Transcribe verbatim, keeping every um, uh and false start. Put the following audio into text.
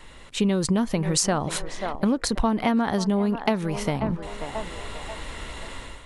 She knows nothing herself, and looks upon Emma as knowing everything.